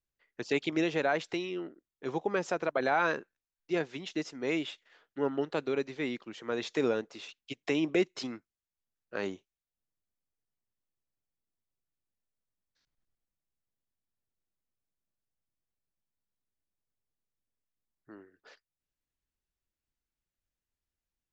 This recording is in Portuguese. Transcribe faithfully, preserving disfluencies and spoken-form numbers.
Eu sei que em Minas Gerais tem. um- Eu vou começar a trabalhar dia vinte desse mês numa montadora de veículos chamada Stellantis, que tem em Betim aí. Hum.